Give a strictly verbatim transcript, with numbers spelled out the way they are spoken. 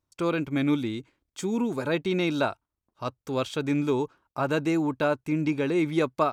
Restaurant ಮೆನುಲಿ ಚೂರೂ ವೆರೈಟಿನೇ ಇಲ್ಲ, ಹತ್ತ್ ವರ್ಷದಿಂದ್ಲೂ ಅದದೇ ಊಟ ತಿಂಡಿಗಳೇ ಇವ್ಯಪ್ಪ.